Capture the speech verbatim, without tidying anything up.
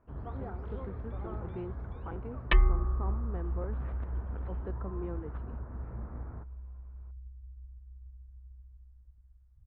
So this is against findings from some members of the community.